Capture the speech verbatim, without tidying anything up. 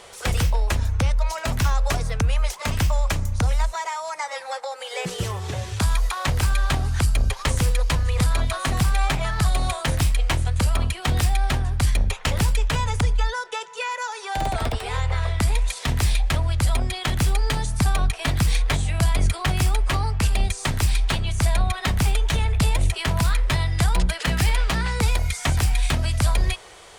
De cómo lo hago, ese es mi misterio. Soy la faraona del nuevo milenio.